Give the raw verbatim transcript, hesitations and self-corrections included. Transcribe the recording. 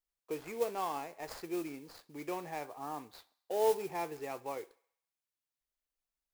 Because you and I, as civilians, we don't have arms. All we have is our vote.